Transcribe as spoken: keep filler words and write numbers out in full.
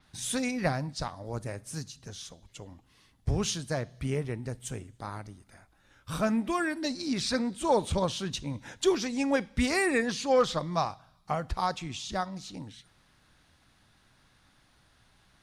虽然掌握在自己的手中，不是在别人的嘴巴里的。很多人的一生做错事情，就是因为别人说什么，而他去相信什么。